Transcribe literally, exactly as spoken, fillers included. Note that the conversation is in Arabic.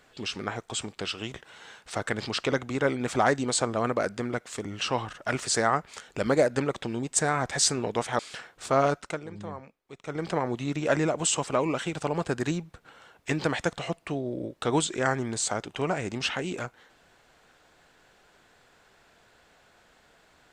مش من ناحية قسم التشغيل. فكانت مشكلة كبيرة، لأن في العادي مثلا لو أنا بقدم لك في الشهر ألف ساعة، لما أجي أقدم لك ثمانمائة ساعة هتحس إن الموضوع في حاجة. فاتكلمت مع اتكلمت مع مديري، قال لي لا بص، هو في الأول والأخير طالما تدريب أنت محتاج تحطه كجزء يعني من الساعات. قلت له لا، هي دي مش حقيقة.